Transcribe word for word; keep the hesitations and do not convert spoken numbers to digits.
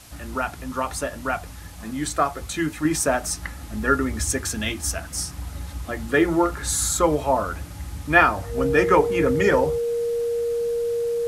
and rep and drop set and rep, and you stop at two, three sets, and they're doing six and eight sets. Like, they work so hard. Now, when they go eat a meal,